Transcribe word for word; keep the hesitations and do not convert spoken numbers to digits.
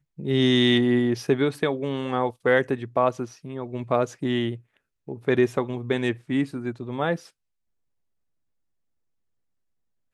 E você viu se tem alguma oferta de passe assim, algum passe que ofereça alguns benefícios e tudo mais?